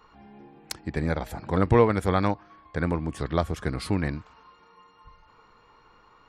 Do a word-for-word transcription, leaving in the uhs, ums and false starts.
Y tenía razón. Con el pueblo venezolano tenemos muchos lazos que nos unen.